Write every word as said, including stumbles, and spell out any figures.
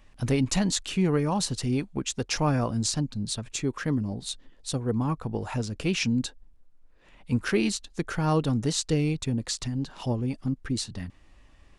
and the intense curiosity which the trial and sentence of two criminals so remarkable has occasioned, increased the crowd on this day to an extent wholly unprecedented.